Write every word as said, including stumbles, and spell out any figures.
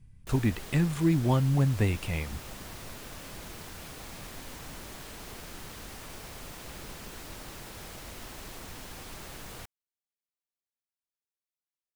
So did everyone when they came.